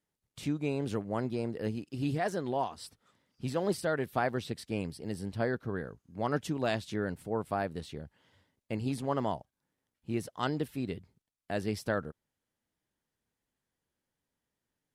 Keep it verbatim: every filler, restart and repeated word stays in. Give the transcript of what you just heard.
two games or one game. He, he hasn't lost. He's only started five or six games in his entire career, one or two last year and four or five this year, and he's won them all. He is undefeated as a starter.